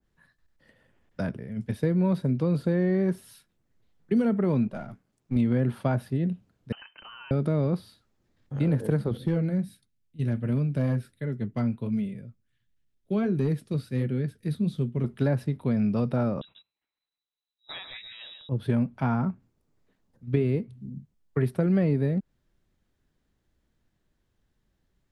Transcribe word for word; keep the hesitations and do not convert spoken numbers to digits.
Dale, empecemos entonces. Primera pregunta, nivel fácil de Dota dos. A Tienes ver. tres opciones y la pregunta es, creo que pan comido. ¿Cuál de estos héroes es un support clásico en Dota dos? Opción A, B, Crystal Maiden.